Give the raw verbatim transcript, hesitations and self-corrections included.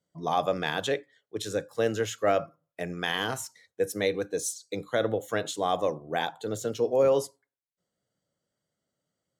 Lava Magic, which is a cleanser, scrub, and mask that's made with this incredible French lava wrapped in essential oils.